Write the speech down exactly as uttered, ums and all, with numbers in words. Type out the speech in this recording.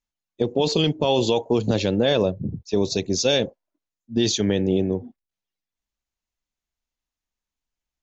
Eu posso limpar os óculos na janela, se você quiser? Disse o menino.